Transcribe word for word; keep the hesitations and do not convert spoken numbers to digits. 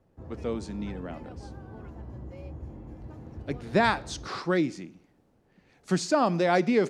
with those in need around us. Like, that's crazy. For some, the idea of